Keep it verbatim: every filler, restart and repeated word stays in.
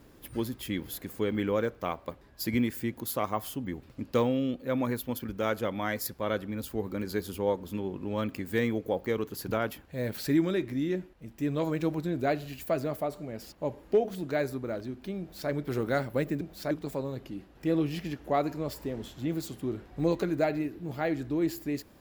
positivos, que foi a melhor etapa. Significa que o sarrafo subiu. Então, é uma responsabilidade a mais se Pará de Minas for organizar esses jogos no, no ano que vem ou qualquer outra cidade? É, seria uma alegria em ter novamente a oportunidade de fazer uma fase como essa. Ó, poucos lugares do Brasil, quem sai muito para jogar vai entender, sabe o que eu estou falando aqui. Tem a logística de quadra que nós temos, de infraestrutura. Uma localidade no raio de dois, três